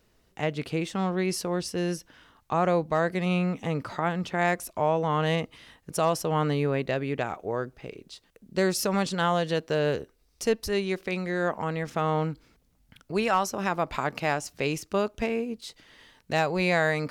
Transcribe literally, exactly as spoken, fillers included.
educational resources, auto bargaining, and contracts, all on it. It's also on the U A W dot org page. There's so much knowledge at the tips of your finger on your phone. We also have a podcast Facebook page that we are